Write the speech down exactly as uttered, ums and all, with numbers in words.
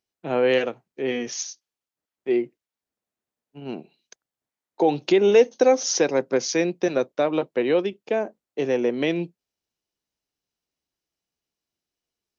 A ver, este, mm, ¿con qué letras se representa en la tabla periódica el elemento